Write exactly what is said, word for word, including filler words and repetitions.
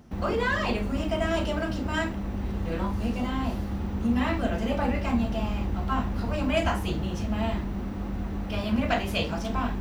เอ้ยได้เดี๋ยวคุยให้ก็ได้แกไม่ต้องคิดมากเดี๋ยวลองคุยให้ก็ได้ดีมากเผื่อเราจะได้ไปด้วยกันไงแกเอาป่ะเขาก็ยังไม่ได้ตัดสินนี่ใช่ไหมแกยังไม่ได้ปฏิเสธเขาใช่ป่ะ